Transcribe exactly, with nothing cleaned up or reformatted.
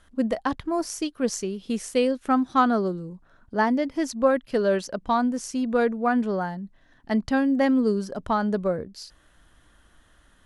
With the utmost secrecy, he sailed from Honolulu, landed his bird killers upon the seabird wonderland, and turned them loose upon the birds.